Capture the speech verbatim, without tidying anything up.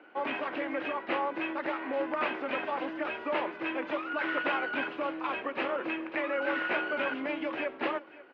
I came to drop bombs, I got more rounds than the bottle's got songs. And just like the prodigal son, I've returned. Anyone stepping on me, you'll get burned.